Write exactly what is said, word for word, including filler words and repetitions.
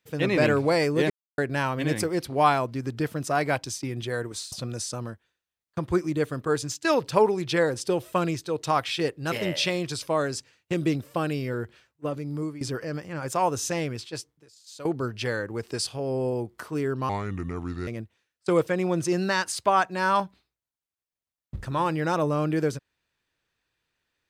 in Anything. a better way. Look yeah. at Jared now. I mean, Anything. it's it's wild, dude. The difference I got to see in Jared was awesome this summer. Completely different person. Still totally Jared. Still funny. Still talk shit. Nothing yeah. changed as far as him being funny or loving movies or, you know, it's all the same. It's just this sober Jared with this whole clear mind and everything. And so if anyone's in that spot now, come on, you're not alone, dude. There's